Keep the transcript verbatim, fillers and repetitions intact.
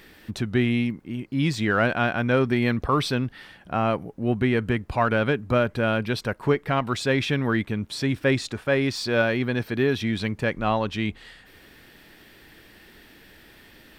to be e- easier. I, I know the in-person uh, will be a big part of it, but uh, just a quick conversation where you can see face-to-face, uh, even if it is using technology.